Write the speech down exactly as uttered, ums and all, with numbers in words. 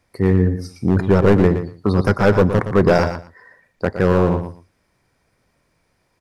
que es el que yo arreglé, pues no te acabo de contar, pero ya, ya quedó,